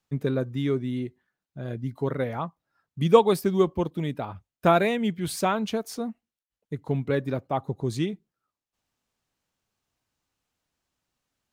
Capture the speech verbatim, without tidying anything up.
l'addio di, eh, di Correa. Vi do queste due opportunità: Taremi più Sanchez e completi l'attacco così,